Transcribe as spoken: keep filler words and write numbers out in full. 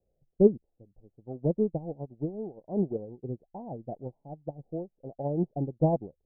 Wait, said Percival, whether thou art willing or unwilling, it is I that will have thy horse and arms and the goblet.